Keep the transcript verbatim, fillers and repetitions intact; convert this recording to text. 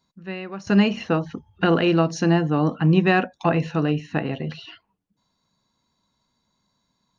Fe wasanaethodd fel aelod seneddol a nifer o etholaethau eraill.